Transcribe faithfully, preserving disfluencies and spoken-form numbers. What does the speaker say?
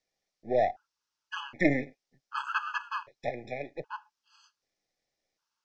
What? Dun, dun.